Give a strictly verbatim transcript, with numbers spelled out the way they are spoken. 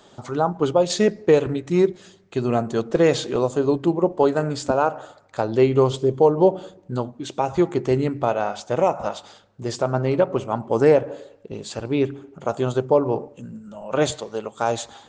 Freeland pois vaise permitir que durante o tres e o doce de outubro poidan instalar caldeiros de polvo no espacio que teñen para as terrazas. Desta maneira, pois van poder eh, servir racións de polvo no resto de locais